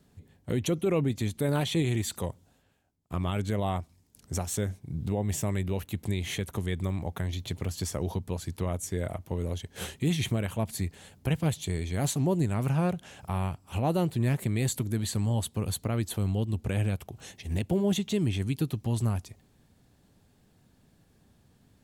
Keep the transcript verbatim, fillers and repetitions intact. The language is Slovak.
Čo tu robíte? To je naše ihrisko. A Margela zase dômyselný, dôvtipný, všetko v jednom, okamžite proste sa uchopil situácie a povedal, že Ježišmaria, chlapci, prepáčte, že ja som modný navrhár a hľadám tu nejaké miesto, kde by som mohol spra- spraviť svoju modnú prehliadku. Že nepomôžete mi, že vy to tu poznáte.